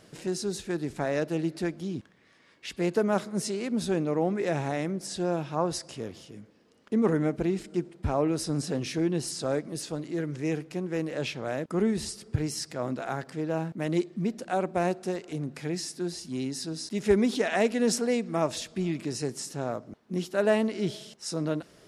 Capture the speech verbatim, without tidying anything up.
Ephesus für die Feier der Liturgie. Später machten sie ebenso in Rom ihr Heim zur Hauskirche. Im Römerbrief gibt Paulus uns ein schönes Zeugnis von ihrem Wirken, wenn er schreibt: Grüßt Priska und Aquila, meine Mitarbeiter in Christus Jesus, die für mich ihr eigenes Leben aufs Spiel gesetzt haben. Nicht allein ich, sondern